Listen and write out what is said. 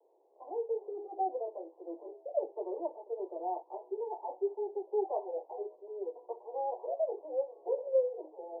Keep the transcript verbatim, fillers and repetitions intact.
最初中華バイブだったんですけど、これ火ですと絵をかけるから足の足フォーク効果もあるし、この肌の水曜日全然いいですね。